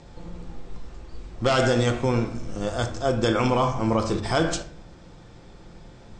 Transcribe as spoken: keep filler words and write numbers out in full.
بعد أن يكون أدى العمرة عمرة الحج